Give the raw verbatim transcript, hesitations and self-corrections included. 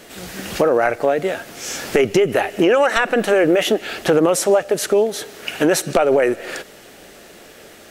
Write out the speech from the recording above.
Mm-hmm. What a radical idea. They did that. You know what happened to their admission to the most selective schools? And this, by the way,